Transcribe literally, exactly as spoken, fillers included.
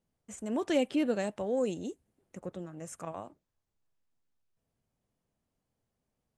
ですね。元野球部がやっぱ多いってことなんですか？